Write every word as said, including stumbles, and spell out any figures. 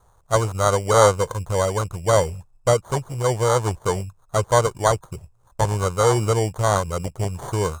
I was not aware of it until I went away, but thinking over everything, I thought it likely, and in a very little time I became sure.